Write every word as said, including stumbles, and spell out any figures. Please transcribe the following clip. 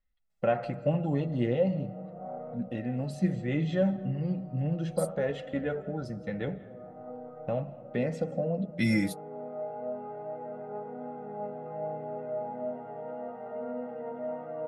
para que quando ele erre, ele não se veja num, num dos papéis que ele acusa, entendeu? Então, pensa como. Isso.